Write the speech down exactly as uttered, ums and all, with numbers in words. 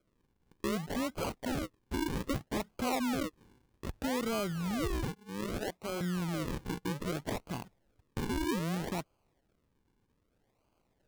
Dziecko Tamy, która nie to nie jest dziecka.